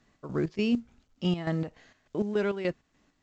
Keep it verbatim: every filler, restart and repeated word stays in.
Ruthie, and literally